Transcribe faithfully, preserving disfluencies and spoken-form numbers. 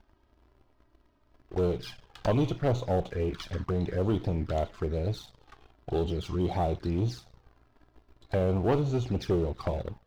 which I'll need to press Alt H and bring everything back for this. We'll just re-hide these. And what is this material called?